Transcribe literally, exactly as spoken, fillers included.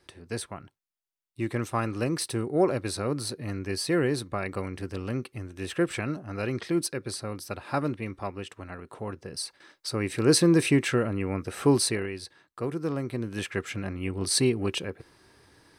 to this one. You can find links to all episodes in this series by going to the link in the description, and that includes episodes that haven't been published when I record this. So if you listen in the future and you want the full series, go to the link in the description and you will see which episode.